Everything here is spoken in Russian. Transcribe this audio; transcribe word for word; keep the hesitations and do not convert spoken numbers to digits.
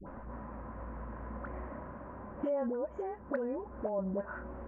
Феодосия, прием, отдых.